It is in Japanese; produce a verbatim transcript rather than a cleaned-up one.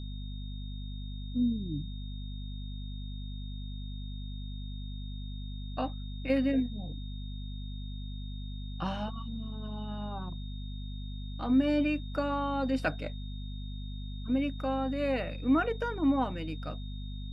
うん。あ、え、でも、ああ、アメリカでしたっけ？アメリカで、生まれたのもアメリカ。